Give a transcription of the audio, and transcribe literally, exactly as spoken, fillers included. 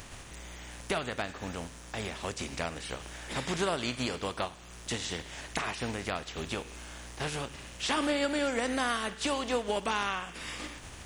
吊在半空中，哎呀，好紧张的时候，他不知道离地有多高，这是大声的叫求救。他说：“上面有没有人呐、啊？救救我吧！”